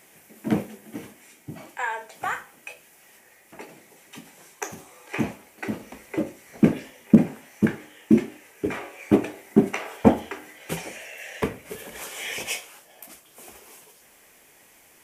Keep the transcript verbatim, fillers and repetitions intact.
and back.